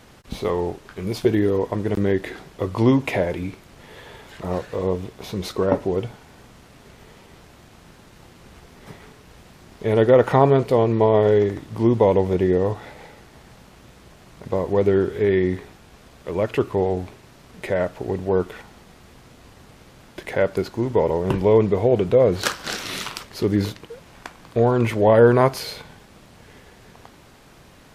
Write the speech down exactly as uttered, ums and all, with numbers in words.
So in this video I'm going to make a glue caddy out of some scrap wood. And I got a comment on my glue bottle video about whether a electrical cap would work to cap this glue bottle, and lo and behold it does. So these orange wire nuts